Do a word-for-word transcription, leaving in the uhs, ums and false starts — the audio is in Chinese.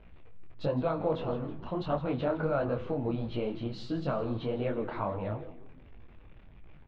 诊断过程通常会将个案的父母意见及师长意见列入考量。